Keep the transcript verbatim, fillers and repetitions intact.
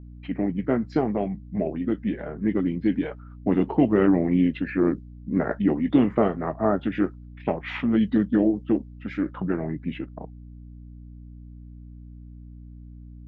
体重一旦降到某一个点，那个临界点，我就特别容易就是哪有一顿饭，哪怕就是少吃了一丢丢，就就是特别容易低血糖。